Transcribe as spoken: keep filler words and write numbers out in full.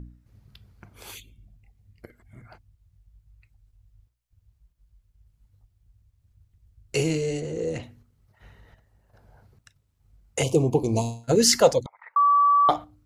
ええ。え、でも僕ナウシカとかあ